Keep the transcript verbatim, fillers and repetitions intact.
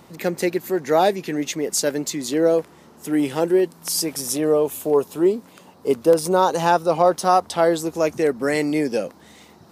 You can come take it for a drive. You can reach me at seven two zero, three hundred, six zero four three. It does not have the hardtop. Tires look like they're brand new though.